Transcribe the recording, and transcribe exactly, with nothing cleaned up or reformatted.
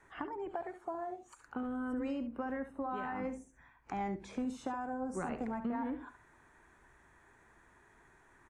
how many butterflies? Um, Three butterflies yeah. and two shadows, right. something like mm-hmm. that.